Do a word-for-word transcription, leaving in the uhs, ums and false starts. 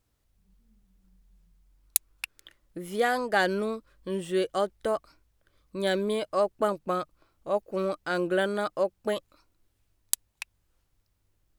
Vianganu nzue oto nyamie okpakpa okun anglana okpen.